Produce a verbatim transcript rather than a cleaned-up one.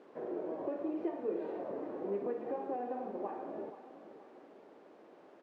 Footing向gauche. On est poids du corps sur la jambe droite.